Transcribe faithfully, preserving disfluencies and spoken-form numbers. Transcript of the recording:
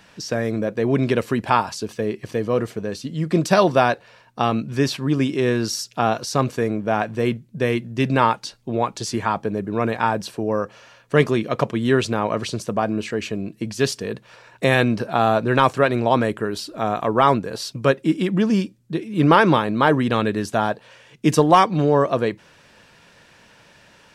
saying that they wouldn't get a free pass if they if they voted for this. You can tell that um, this really is uh, something that they they did not want to see happen. They've been running ads for, frankly, a couple of years now, ever since the Biden administration existed. And uh, they're now threatening lawmakers uh, around this. But it, it really, in my mind, my read on it is that it's a lot more of a